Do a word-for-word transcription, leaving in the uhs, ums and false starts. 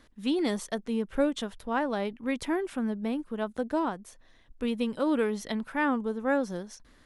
Venus, at the approach of twilight, returned from the banquet of the gods, breathing odors and crowned with roses.